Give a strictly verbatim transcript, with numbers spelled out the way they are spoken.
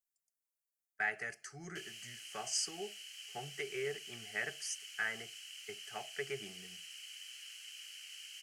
Bei der Tour du Faso konnte er im Herbst eine Etappe gewinnen.